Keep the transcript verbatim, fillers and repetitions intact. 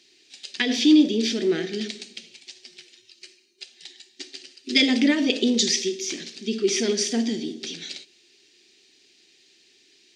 al fine di informarla della grave ingiustizia di cui sono stata vittima.